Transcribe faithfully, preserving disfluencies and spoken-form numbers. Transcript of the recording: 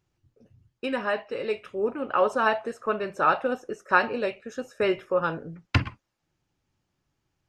Innerhalb der Elektroden und außerhalb des Kondensators ist kein elektrisches Feld vorhanden.